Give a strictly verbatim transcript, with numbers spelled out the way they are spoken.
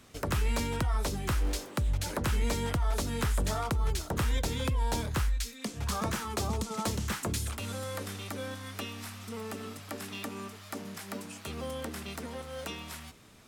Такие разные, такие разные с тобой накрытие одной волной.